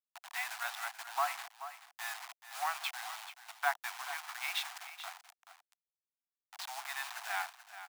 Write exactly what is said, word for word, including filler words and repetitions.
the day of the resurrected life is born through the fact that we're new creation. So we'll get into that.